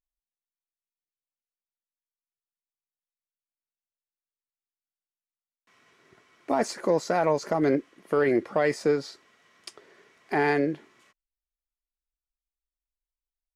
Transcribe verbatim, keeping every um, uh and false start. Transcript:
Bicycle saddles come in varying prices, and